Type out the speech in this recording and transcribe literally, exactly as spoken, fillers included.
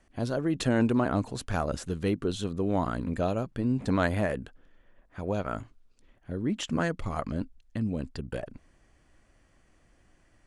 As I returned to my uncle's palace, the vapors of the wine got up into my head. However, I reached my apartment and went to bed.